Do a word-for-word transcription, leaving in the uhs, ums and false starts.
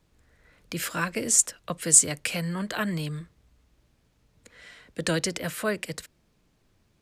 Die Frage ist, ob wir sie erkennen und annehmen. Bedeutet Erfolg etwa